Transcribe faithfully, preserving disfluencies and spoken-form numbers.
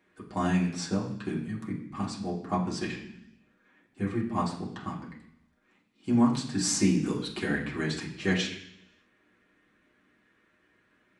applying itself to every possible proposition, every possible topic. He wants to see those characteristic gestures.